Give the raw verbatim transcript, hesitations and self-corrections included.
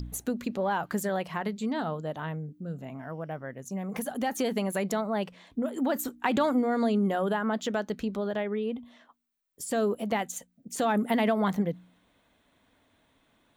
spook people out because they're like, how did you know that I'm moving or whatever it is? You know what I mean? Because that's the other thing is I don't like what's I don't normally know that much about the people that I read. So that's so I'm and I don't want them to